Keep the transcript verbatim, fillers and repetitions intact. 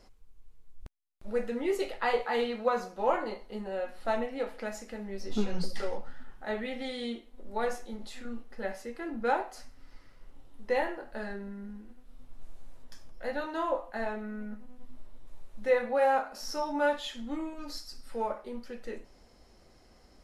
With the music, I, I was born in, in a family of classical musicians, mm-hmm. so I really was into classical, but then um, I don't know, um, there were so much rules for interpreting